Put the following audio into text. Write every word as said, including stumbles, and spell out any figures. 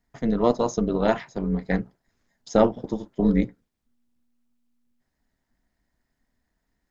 إن الوقت أصلا بيتغير حسب المكان بسبب خطوط الطول دي.